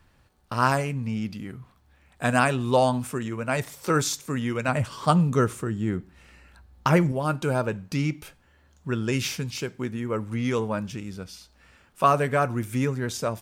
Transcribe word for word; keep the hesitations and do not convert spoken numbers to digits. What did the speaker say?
I need you, and I long for you, and I thirst for you, and I hunger for you. I want to have a deep relationship with you, a real one, Jesus. Father God, reveal yourself